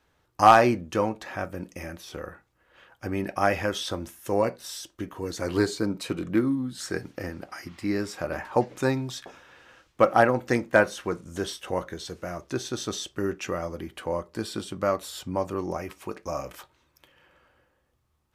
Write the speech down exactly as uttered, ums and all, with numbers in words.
I don't have an answer. I mean, I have some thoughts because I listen to the news and, and ideas how to help things, but I don't think that's what this talk is about. This is a spirituality talk. This is about smother life with love.